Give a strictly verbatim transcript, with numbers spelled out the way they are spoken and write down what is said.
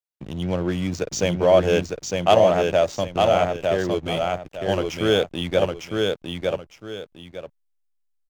and you want to reuse that same broadhead, that same I don't want to have to have something I don't have to carry with me on a trip that you got on a trip that you got on a trip that you got to